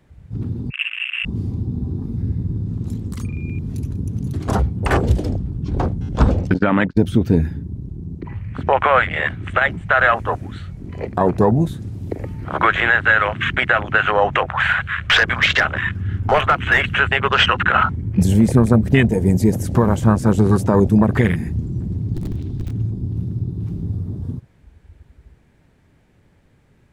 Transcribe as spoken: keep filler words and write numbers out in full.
Zamek zepsuty. Spokojnie, znajdź stary autobus. Autobus? W godzinę zero w szpital uderzył autobus. Przebił ścianę. Można przejść przez niego do środka. Drzwi są zamknięte, więc jest spora szansa, że zostały tu markery.